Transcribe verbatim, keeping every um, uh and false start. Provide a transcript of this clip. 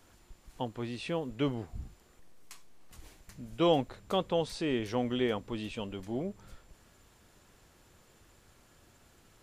en position debout. Donc, quand on sait jongler en position debout,